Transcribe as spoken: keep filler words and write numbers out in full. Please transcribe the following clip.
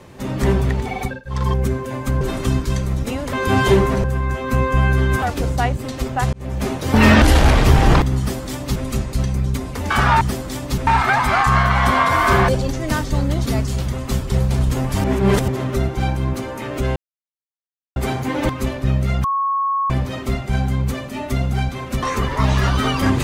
Views are precise and perspective. The international news next.